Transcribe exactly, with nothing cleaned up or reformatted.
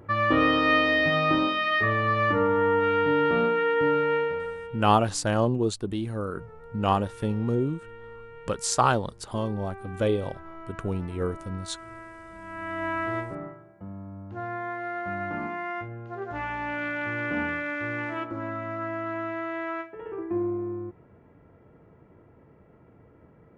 Not a sound was to be heard, not a thing moved, but silence hung like a veil between the earth and the sky.